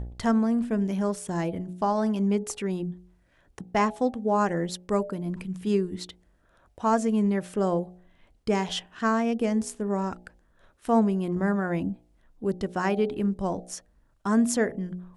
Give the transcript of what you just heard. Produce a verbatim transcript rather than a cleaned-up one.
tumbling from the hillside and falling in midstream, the baffled waters, broken and confused, pausing in their flow, dash high against the rock, foaming and murmuring, with divided impulse, uncertain